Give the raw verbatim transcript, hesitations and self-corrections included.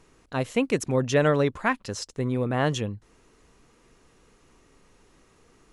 I think it's more generally practiced than you imagine.